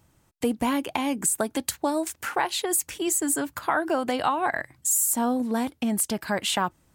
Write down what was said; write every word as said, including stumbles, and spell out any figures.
They bag eggs like the twelve precious pieces of cargo they are. So let Instacart shop